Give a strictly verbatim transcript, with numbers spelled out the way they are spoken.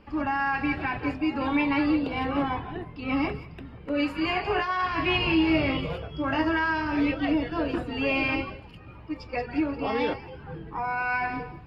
थोड़ा अभी प्रैक्टिस भी दो में नहीं किए हैं, तो इसलिए थोड़ा अभी ये थोड़ा थोड़ा ये किए हैं, तो इसलिए कुछ गलती हो गई है। और